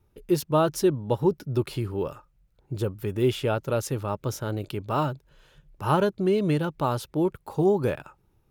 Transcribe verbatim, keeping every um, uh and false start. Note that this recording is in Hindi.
इस बात से बहुत दुखी हुआ जब विदेश यात्रा से वापस आने के बाद भारत में मेरा पासपोर्ट खो गया।